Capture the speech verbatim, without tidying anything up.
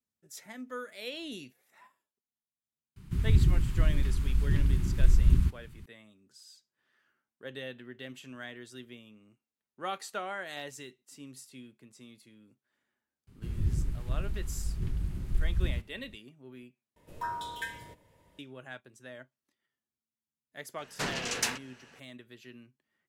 September eighth. Thank you so much for joining me this week. We're going to be discussing quite a few things. Red Dead Redemption writers leaving Rockstar as it seems to continue to lose a lot of its, frankly, identity. Will we see what happens there? Xbox has a new Japan division